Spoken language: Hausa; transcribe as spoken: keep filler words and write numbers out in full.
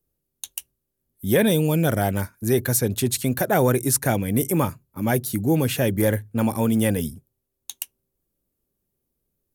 Yanayin wannan rana zai kasance cikin kaɗawar iska mai ni'ima a maki goma sha biyar na ma'aunin yanayi.